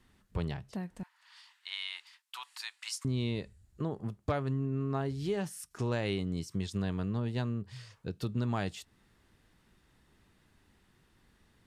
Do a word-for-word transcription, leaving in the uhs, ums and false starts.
понять. Так, так. І тут пісні, ну, певна є склеєність між ними, але я тут немає